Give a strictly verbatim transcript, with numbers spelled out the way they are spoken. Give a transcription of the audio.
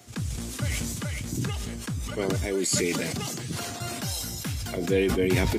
Well, I would say that I'm very, very happy